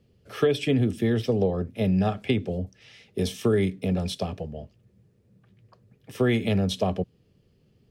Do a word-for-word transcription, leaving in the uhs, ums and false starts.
A Christian who fears the Lord and not people is free and unstoppable. Free and unstoppable.